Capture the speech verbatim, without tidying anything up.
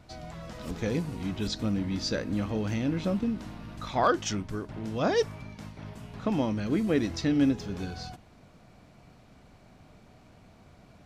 Okay, you're just going to be setting your whole hand or something? Card Trooper? What? Come on, man. We waited ten minutes for this.